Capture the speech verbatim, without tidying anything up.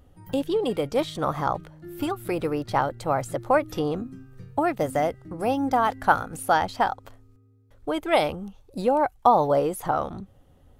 If you need additional help, feel free to reach out to our support team or visit ring dot com slash help. With Ring, you're always home.